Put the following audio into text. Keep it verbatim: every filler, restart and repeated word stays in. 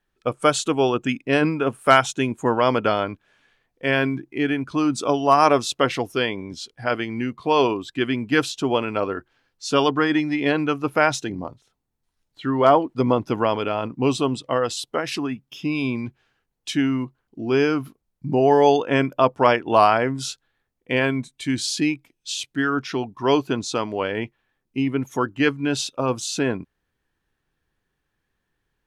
a festival at the end of fasting for Ramadan, and it includes a lot of special things, having new clothes, giving gifts to one another, celebrating the end of the fasting month. Throughout the month of Ramadan, Muslims are especially keen to live moral and upright lives and to seek spiritual growth in some way, even forgiveness of sin.